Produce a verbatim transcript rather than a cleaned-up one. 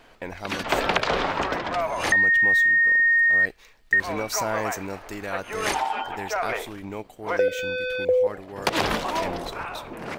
and how much uh, how much muscle you built. All right, there's enough science, enough data out there that there's absolutely no correlation between hard work and results.